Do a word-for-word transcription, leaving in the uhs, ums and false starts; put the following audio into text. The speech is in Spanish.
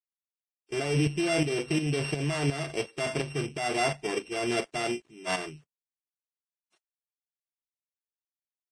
La edición de fin de semana está presentada por Jonathan Mann.